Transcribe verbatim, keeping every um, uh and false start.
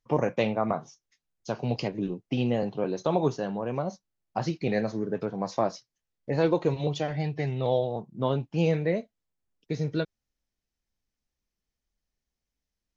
retenga más, o sea, como que aglutine dentro del estómago y se demore más, así tienden a subir de peso más fácil. Es algo que mucha gente no, no entiende, que simplemente